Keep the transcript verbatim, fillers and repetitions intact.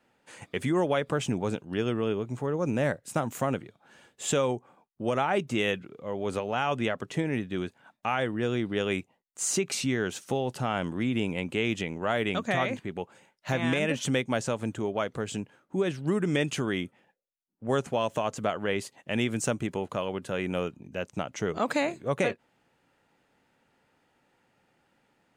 If you were a white person who wasn't really, really looking for it, it wasn't there. It's not in front of you. So what I did or was allowed the opportunity to do is I really, really six years full time reading, engaging, writing, okay. talking to people, have and? managed to make myself into a white person who has rudimentary worthwhile thoughts about race. And even some people of color would tell you, no, that's not true. Okay. Okay. But-